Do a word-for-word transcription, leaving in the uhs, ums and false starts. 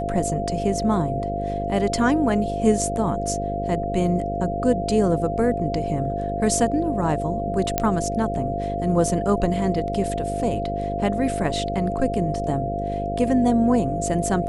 present to his mind, at a time when his thoughts had been a good deal of a burden to him. Her sudden arrival, which promised nothing and was an open-handed gift of fate, had refreshed and quickened them, given them wings and something